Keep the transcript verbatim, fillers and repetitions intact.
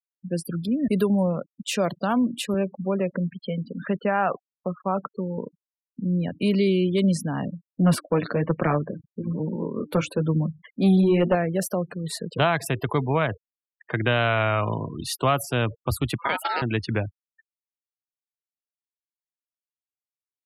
с другими. И думаю, черт, там человек более компетентен. Хотя по факту нет. Или я не знаю, насколько это правда, то, что я думаю. И да, я сталкиваюсь с этим. Да, кстати, такое бывает, когда ситуация, по сути, показательна для тебя.